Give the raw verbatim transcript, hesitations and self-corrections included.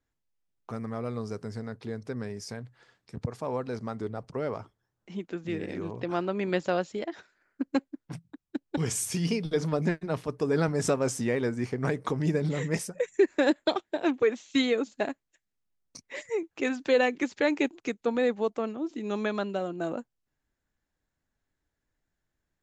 Cuando me hablan los de atención al cliente, me dicen que por favor les mande una prueba. Y tú Y dices, digo, te mando mi mesa vacía. pues sí, les mandé una foto de la mesa vacía y les dije, no hay comida en la mesa. Pues sí, o sea, ¿qué esperan? ¿Qué esperan que, que tome de foto, no? Si no me ha mandado nada.